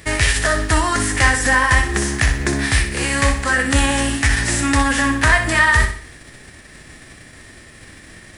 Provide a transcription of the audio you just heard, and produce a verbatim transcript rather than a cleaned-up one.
Что тут сказать, и у парней сможем поднять.